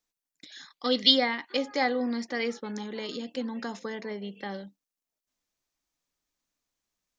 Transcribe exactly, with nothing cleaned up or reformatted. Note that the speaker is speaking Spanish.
Hoy día, este álbum no está disponible ya que nunca fue reeditado.